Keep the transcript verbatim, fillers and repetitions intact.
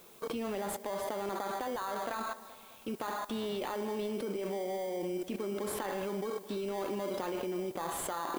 me la sposta da una parte all'altra, infatti al momento devo tipo impostare il robottino in modo tale che non mi passa